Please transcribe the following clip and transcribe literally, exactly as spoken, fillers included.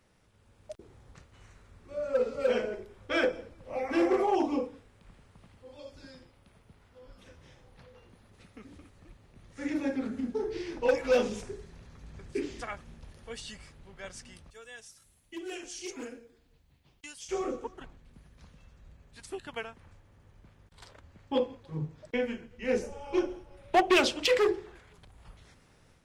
Hé, hé, neem me volgen! Wat is Vergeet lekker! O klas! Tak, pościg bułgarski. Gdzie on jest? Ile siły! Jest szczur! Gdzie twoja kamera? O, tu! Kevin, jest! Pobierz, uciekaj!